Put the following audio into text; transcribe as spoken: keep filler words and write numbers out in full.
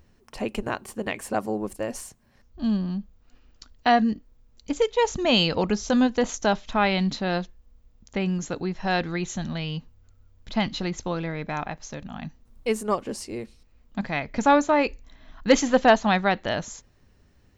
taken that to the next level with this. Mm. Um, is it just me, or does some of this stuff tie into things that we've heard recently, potentially spoilery about episode nine? It's not just you. Okay, because I was like, this is the first time I've read this,